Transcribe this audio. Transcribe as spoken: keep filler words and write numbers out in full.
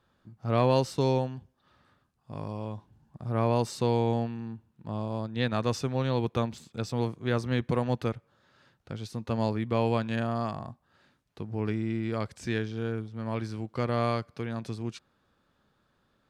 Hrával som, uh, hrával som uh, nie na Dasemolne, lebo tam ja som bol viac menej promoter, takže som tam mal vybavovania a to boli akcie, že sme mali zvukára, ktorý nám to zvučil.